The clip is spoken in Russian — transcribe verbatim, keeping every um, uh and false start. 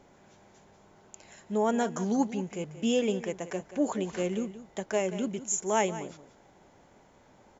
но она глупенькая беленькая такая пухленькая такая любит слаймы